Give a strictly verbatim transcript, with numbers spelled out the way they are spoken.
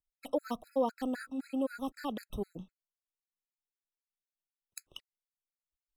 umwaka wa kane hamwe n'uwa gatandatu